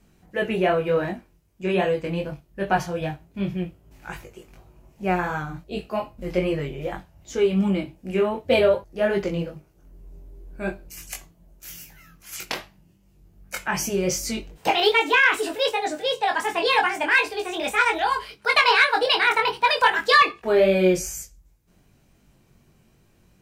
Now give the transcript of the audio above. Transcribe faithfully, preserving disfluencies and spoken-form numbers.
Lo he pillado yo, ¿eh? Yo ya lo he tenido. Lo he pasado ya. Uh-huh. Hace tiempo. Ya... Y con... Lo he tenido yo ya. Soy inmune. Yo... Pero ya lo he tenido. Así es. Sí. Que me digas ya, si sufriste, no sufriste, lo pasaste bien, lo pasaste mal, estuviste ingresada, ¿no? Cuéntame algo, dime más, dame, dame información. Pues...